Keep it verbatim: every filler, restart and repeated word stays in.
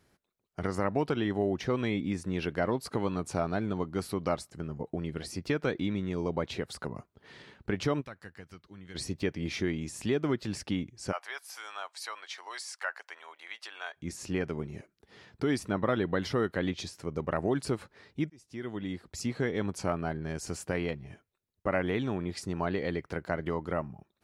Разработали его ученые из Нижегородского национального государственного университета имени Лобачевского. Причем, так как этот университет еще и исследовательский, соответственно, все началось, как это ни удивительно, исследования. То есть набрали большое количество добровольцев и тестировали их психоэмоциональное состояние. Параллельно у них снимали электрокардиограмму.